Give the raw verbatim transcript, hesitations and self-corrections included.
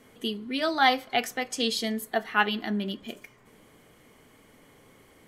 the real-life expectations of having a mini pig.